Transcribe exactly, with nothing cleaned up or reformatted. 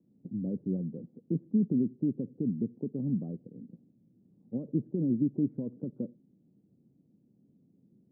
बाईस हजार दस। इसकी ट्रेजेक्टरी तक के डिप को तो हम बाय करेंगे और इसके नजदीक कोई शॉर्टकट कर